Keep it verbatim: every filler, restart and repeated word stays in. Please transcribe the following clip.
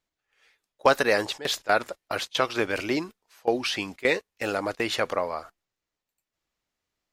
Quatre anys més tard, als Jocs de Berlín, fou cinquè en la mateixa prova.